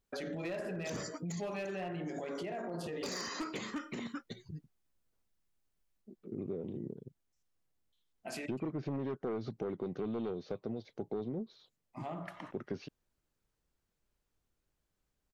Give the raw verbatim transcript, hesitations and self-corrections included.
Si pudieras tener un poder de anime cualquiera, ¿cuál sería? De anime. Así Yo creo que sí me iría por eso, por el control de los átomos tipo cosmos. Ajá. Porque sí.